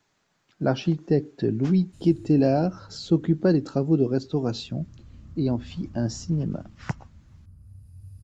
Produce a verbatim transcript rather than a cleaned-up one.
L'architecte Louis Quetelar s'occupa des travaux de restauration et en fit un cinéma.